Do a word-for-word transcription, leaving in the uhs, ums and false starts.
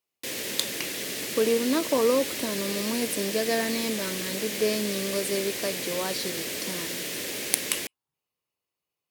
Buli lunaku olwokutaano mu mwezi njagala nemba nga ndiddeyo ennyingo z'ebikajjo waakiri ttaano.